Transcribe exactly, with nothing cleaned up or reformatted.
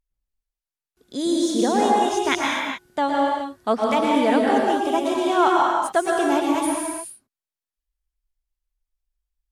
いい披露宴でしたとお二人に喜んでいただけるよう努めてまいります。